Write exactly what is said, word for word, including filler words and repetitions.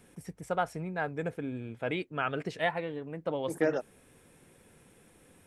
ست سبع سنين عندنا في الفريق ما عملتش اي حاجه غير ان انت بوظت لنا كده.